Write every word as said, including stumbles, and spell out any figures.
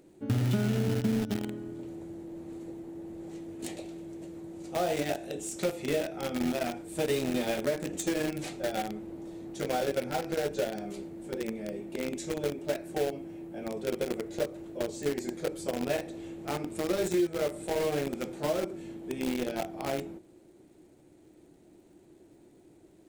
Hi, uh, it's Cliff here. I'm uh, fitting a rapid turn um, to my eleven hundred, um, fitting a gain tooling platform, and I'll do a bit of a clip or a series of clips on that. Um, for those of you who are following the probe, the uh, I